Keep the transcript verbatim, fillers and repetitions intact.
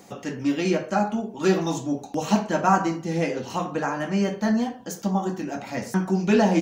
التدميرية بتاعته غير مسبوقة، وحتى بعد انتهاء الحرب العالمية الثانية استمرت الأبحاث عن قنبلة